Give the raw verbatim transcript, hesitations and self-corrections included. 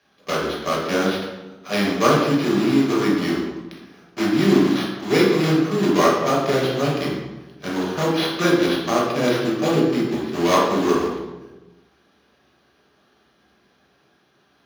By this podcast, I invite you to leave a review. Reviews greatly improve our podcast ranking and will help spread this podcast to other people throughout the world.